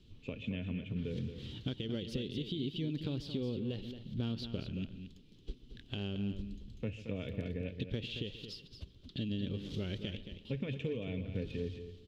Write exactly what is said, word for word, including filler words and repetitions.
to actually know how much I'm doing. Okay, right. So if you if you want to cast your left mouse button, um, press start. Okay, I get it. To press shift, and then it'll right. Okay. Look how much taller I am compared to you.